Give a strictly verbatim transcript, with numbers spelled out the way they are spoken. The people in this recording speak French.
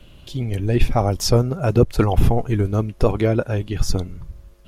King Leif Haraldsson adopte l'enfant et le nomme Thorgal Aegirsson.